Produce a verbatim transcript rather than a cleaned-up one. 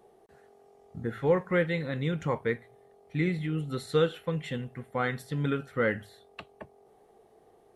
Before creating a new topic, please use the search function to find similar threads.